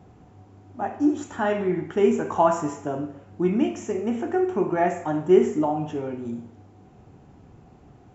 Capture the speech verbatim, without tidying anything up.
but each time we replace a core system we make significant progress on this long journey